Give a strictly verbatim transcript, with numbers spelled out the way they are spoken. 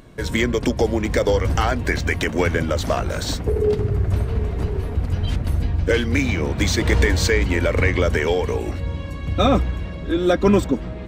Viendo tu comunicador antes de que vuelen las balas. El mío dice que te enseñe la regla de oro. Ah, la conozco.